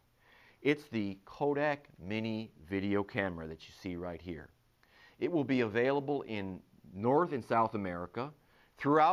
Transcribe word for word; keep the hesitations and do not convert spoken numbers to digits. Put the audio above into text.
It's the Kodak Mini video camera that you see right here. It will be available in North and South America, throughout